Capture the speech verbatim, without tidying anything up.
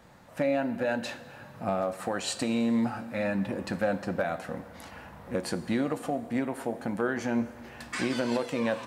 fan vent uh, for steam and to vent the bathroom. It's a beautiful, beautiful conversion. Even looking at